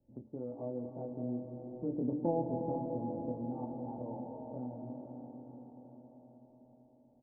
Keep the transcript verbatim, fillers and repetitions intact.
I'm sure artists have been with the default assumption that they're not at all friends.